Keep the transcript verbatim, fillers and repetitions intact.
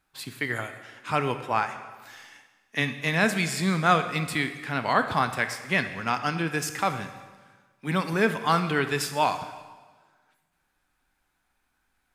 helps you figure out how to apply. And, and as we zoom out into kind of our context, again, we're not under this covenant. We don't live under this law.